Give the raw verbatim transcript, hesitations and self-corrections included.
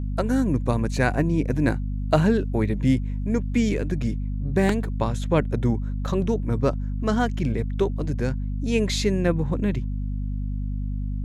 ꯑꯉꯥꯡ ꯅꯨꯄꯥꯃꯆꯥ ꯑꯅꯤ ꯑꯗꯨꯅ ꯑꯍꯜ ꯑꯣꯏꯔꯕꯤ ꯅꯨꯄꯤ ꯑꯗꯨꯒꯤ ꯕꯦꯡꯛ ꯄꯥꯁꯋꯔꯗ ꯑꯗꯨ ꯈꯪꯗꯣꯛꯅꯕ ꯃꯍꯥꯛꯀꯤ ꯂꯦꯞꯇꯣꯞ ꯑꯗꯨꯗ ꯌꯦꯡꯁꯤꯟꯅꯕ ꯍꯣꯠꯅꯔꯤ꯫